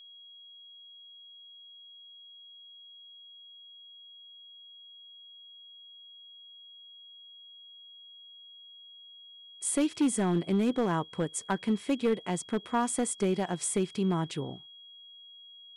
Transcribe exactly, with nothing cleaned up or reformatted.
Safety Zone Enable outputs are configured as per process data of safety module.